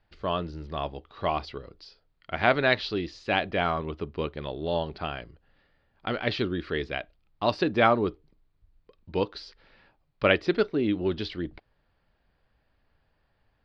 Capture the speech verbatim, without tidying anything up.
Franzen's novel Crossroads. I haven't actually sat down with a book in a long time. I, I should rephrase that. I'll sit down with books, but I typically will just read